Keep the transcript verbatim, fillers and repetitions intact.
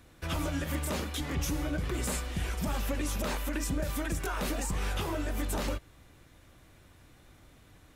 I'ma live it up and keep it true in the beast. Ride for this, ride for this, man for this, die for this. I'ma live it up.